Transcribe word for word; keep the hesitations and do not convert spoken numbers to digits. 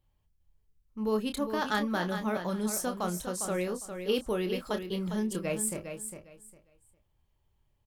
বহি থকা আন মানুহৰ অনুচ্চ কণ্ঠস্বৰেও এই পৰিৱেশত ইন্ধন যোগাইছে